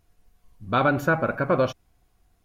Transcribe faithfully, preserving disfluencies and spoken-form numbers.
Va avançar per Capadòcia.